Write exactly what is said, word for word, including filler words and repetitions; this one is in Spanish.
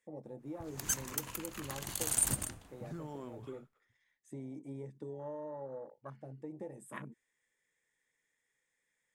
como tres días, el destino final, pues, que ya No. que sí, y estuvo bastante interesante.